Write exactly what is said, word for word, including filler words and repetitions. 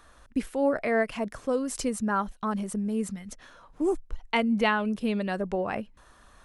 Before Eric had closed his mouth on his amazement, whoop, and down came another boy.